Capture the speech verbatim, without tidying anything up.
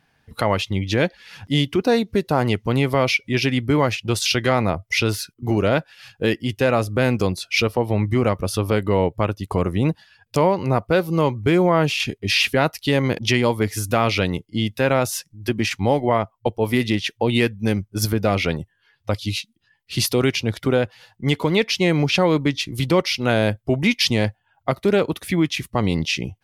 pchałaś nigdzie. I tutaj pytanie, ponieważ jeżeli byłaś dostrzegana przez górę i teraz będąc szefową biura prasowego partii Korwin, to na pewno byłaś świadkiem dziejowych zdarzeń i teraz gdybyś mogła opowiedzieć o jednym z wydarzeń takich historycznych, które niekoniecznie musiały być widoczne publicznie, a które utkwiły ci w pamięci.